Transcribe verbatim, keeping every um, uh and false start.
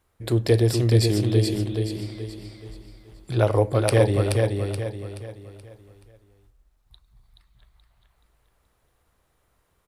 Tú te eres invisible y la ropa que haría, que haría, que haría.